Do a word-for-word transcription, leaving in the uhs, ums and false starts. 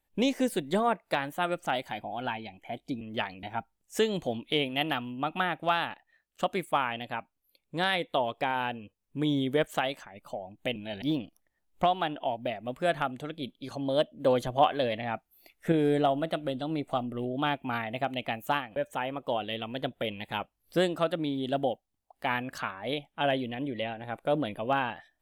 นี่คือสุดยอดการสร้างเว็บไซต์ขายของออนไลน์อย่างแท้จริงอย่างนะครับซึ่งผมเองแนะนำมากๆว่า Shopify นะครับง่ายต่อการมีเว็บไซต์ขายของเป็นอะไรยิ่งเพราะมันออกแบบมาเพื่อทำธุรกิจอีคอมเมิร์ซโดยเฉพาะเลยนะครับคือเราไม่จำเป็นต้องมีความรู้มากมายนะครับในการสร้างเว็บไซต์มาก่อนเลยเราไม่จำเป็นนะครับซึ่งเขาจะมีระบบการขายอะไรอยู่นั้นอยู่แล้วนะครับก็เหมือนกับว่า